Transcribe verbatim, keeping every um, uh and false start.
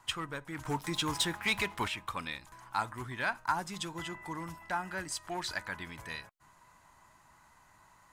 বছরব্যাপী ভর্তি চলছে ক্রিকেট প্রশিক্ষণে। আগ্রহীরা আজই যোগাযোগ করুন টাঙ্গাইল স্পোর্টস একাডেমিতে।